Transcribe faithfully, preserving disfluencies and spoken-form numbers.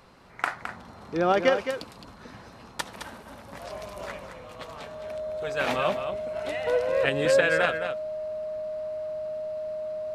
You didn't like, you like it? it? Who's that, Mo? And you set it up.